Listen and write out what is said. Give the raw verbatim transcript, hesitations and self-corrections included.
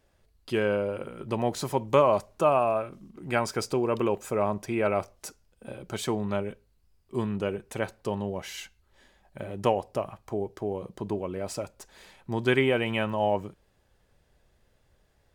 De har också fått böta ganska stora belopp för att ha hanterat personer under tretton års data på, på, på dåliga sätt. Modereringen av